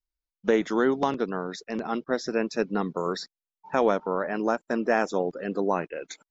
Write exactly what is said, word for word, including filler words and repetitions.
They drew Londoners in unprecedented numbers, however, and left them dazzled and delighted.